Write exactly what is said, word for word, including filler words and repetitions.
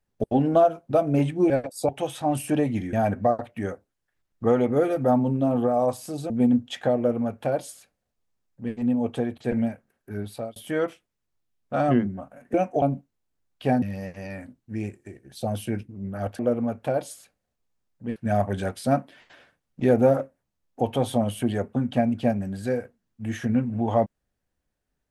Onlar da mecbur otosansüre giriyor. Yani bak diyor, böyle böyle ben bundan rahatsızım. Benim çıkarlarıma ters. Benim otoritemi e, sarsıyor. Tamam Hı. mı? Ben o an kendi e, bir e, sansür artılarıma ters. Ne yapacaksan ya da otosansür yapın, kendi kendinize düşünün. Bu